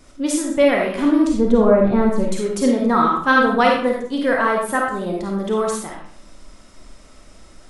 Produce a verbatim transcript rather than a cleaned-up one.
Missus Barry, coming to the door in answer to a timid knock, found a white-lipped, eager-eyed suppliant on the doorstep.